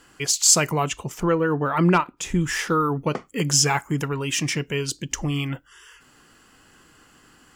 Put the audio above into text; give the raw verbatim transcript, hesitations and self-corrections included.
psychological thriller where I'm not too sure what exactly the relationship is between